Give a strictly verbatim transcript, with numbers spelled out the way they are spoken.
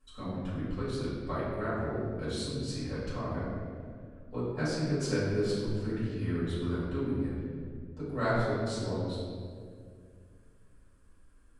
going to replace it by gravel as soon as he had time. But as he had said this for thirty years without doing it, the grass slopes